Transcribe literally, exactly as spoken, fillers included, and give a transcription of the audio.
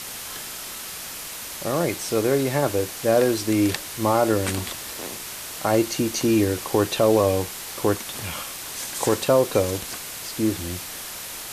Alright, so there you have it. That is the modern I T T or Cortello, Cort, Cortelco, excuse me,